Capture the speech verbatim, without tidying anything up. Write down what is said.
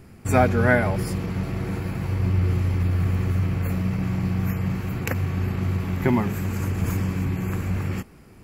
inside your house. Come on.